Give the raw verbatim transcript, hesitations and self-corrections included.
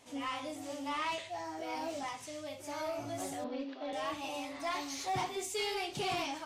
Tonight is the night, we're about to, it's over, so we put our hands up like the ceiling can't